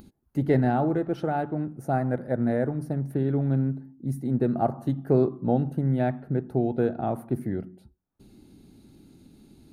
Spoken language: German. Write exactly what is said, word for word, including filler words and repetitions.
Die genauere Beschreibung seiner Ernährungsempfehlungen ist in dem Artikel Montignac-Methode aufgeführt.